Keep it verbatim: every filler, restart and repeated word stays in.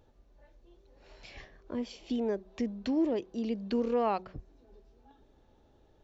афина ты дура или дурак